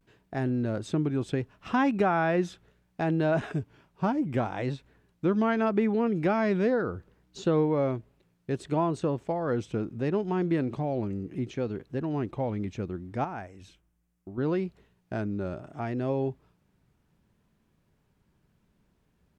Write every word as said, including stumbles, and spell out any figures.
and uh, somebody will say, "Hi, guys," and uh, "Hi, guys." There might not be one guy there. So uh, it's gone so far as to they don't mind being calling each other. They don't mind calling each other guys, really. And uh, I know